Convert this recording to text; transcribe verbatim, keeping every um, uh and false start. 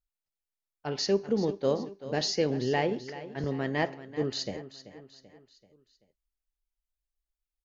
El seu promotor va ser un laic anomenat Dulcet.